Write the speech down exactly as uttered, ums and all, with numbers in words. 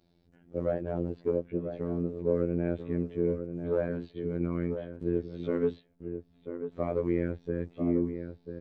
But right now, let's go up to the throne of the Lord and ask Him to bless, to anoint this service. Father, we ask that you